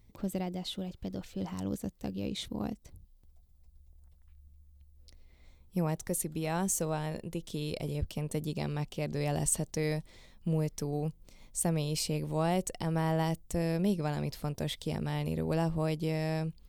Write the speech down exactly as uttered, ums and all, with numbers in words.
hozzá ráadásul egy pedofil hálózat tagja is volt. Jó, hát köszi, Bia. Szóval Diki egyébként egy igen megkérdőjelezhető múltú személyiség volt. Emellett még valamit fontos kiemelni róla, hogy